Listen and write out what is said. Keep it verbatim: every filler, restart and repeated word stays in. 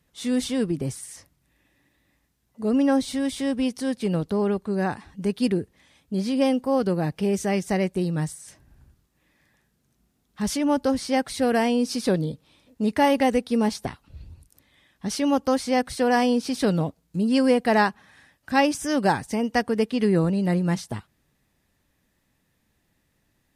収集日です。ゴミの収集日通知の登録ができる二次元コードが掲載されています。橋本市役所 ライン 支所ににかいができました。橋本市役所 ライン 支所の右上から回数が選択できるようになりました。